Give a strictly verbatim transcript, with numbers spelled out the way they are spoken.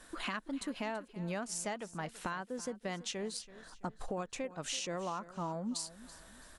You happen to have in your set of My Father's Adventures a portrait of Sherlock Holmes?